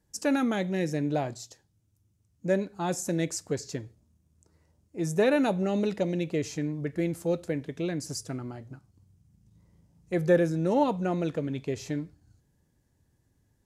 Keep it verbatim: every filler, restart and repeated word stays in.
cisterna magna is enlarged, then ask the next question: is there an abnormal communication between fourth ventricle and cisterna magna? If there is no abnormal communication,